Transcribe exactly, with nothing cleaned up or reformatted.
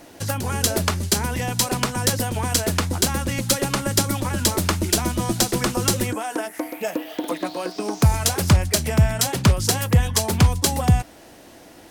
Se muere, nadie por amor, nadie se muere. A la disco ya no le cabe un alma y la nota subiendo los niveles. Yeah. Porque por tu cara sé que quieres, yo sé bien cómo tú eres.